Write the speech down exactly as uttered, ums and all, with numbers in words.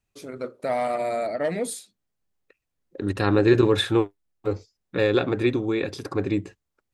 ده بتاع راموس. بتاع مدريد وبرشلونة. آه لا، مدريد واتلتيكو مدريد.